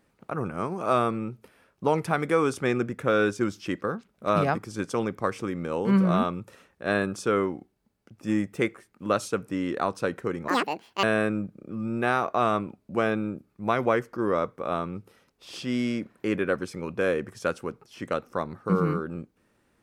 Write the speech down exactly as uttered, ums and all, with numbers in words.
I don't know. Um, long time ago, it was mainly because it was cheaper, uh, yeah. because it's only partially milled. Mm-hmm. Um, and so you take less of the outside coating off. Yeah. And now, um, when my wife grew up, um, she ate it every single day because that's what she got from her mm-hmm.